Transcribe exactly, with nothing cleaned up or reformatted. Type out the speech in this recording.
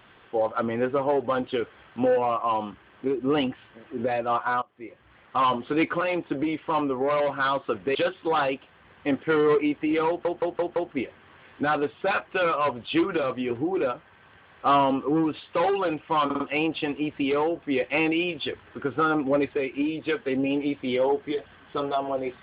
for. I mean, there's a whole bunch of more um, links that are out there. Um, so they claim to be from the royal house of David, just like Imperial Ethiopia. Now, the scepter of Judah, of Yehuda, um, was stolen from ancient Ethiopia and Egypt, because some, when they say Egypt, they mean Ethiopia. Sometimes when they